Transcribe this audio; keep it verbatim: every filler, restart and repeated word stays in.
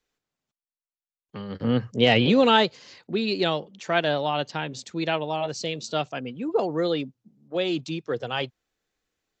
Mhm. Yeah, you and I, we, you know, try to a lot of times tweet out a lot of the same stuff. I mean, you go really way deeper than I